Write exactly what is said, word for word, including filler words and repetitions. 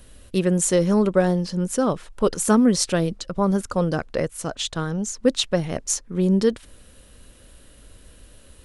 Even Sir Hildebrand himself put some restraint upon his conduct at such times, which perhaps rendered